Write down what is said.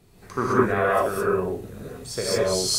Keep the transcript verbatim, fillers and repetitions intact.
proving that out through sales,